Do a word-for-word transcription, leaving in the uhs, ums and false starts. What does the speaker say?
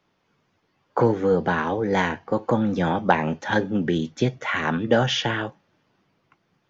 Cô vừa bảo là có con nhỏ bạn thân bị chết thảm đó sao